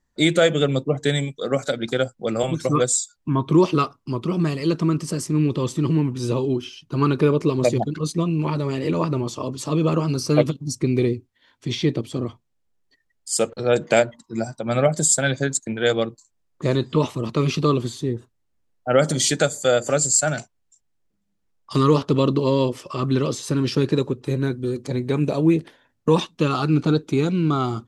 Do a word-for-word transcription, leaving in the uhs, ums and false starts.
ايه طيب غير مطروح تاني ممكن- رحت قبل كده ولا هو بص مطروح بقى، بس؟ مطروح لا، مطروح مع العيله تمن تسع سنين متواصلين، هم ما بيزهقوش. طب انا كده بطلع طب مصيفين اصلا، واحده مع العيله واحده مع اصحابي. اصحابي بقى رحنا السنه اللي طب فاتت اسكندريه في الشتاء بصراحه. الص- انت لا، طب انا رحت السنه اللي فاتت اسكندريه برضه. كانت تحفه. رحتها في الشتاء ولا في الصيف؟ انا رحت في الشتاء في في راس السنه. انا رحت برضو اه في- قبل رأس السنه بشويه كده كنت هناك، ب- كانت جامده قوي. رحت قعدنا ثلاث ايام.